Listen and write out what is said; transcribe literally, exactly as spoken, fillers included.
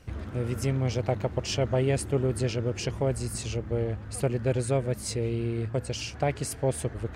Widzimy, że taka potrzeba jest u ludzi, żeby przychodzić, żeby solidaryzować się i chociaż w taki sposób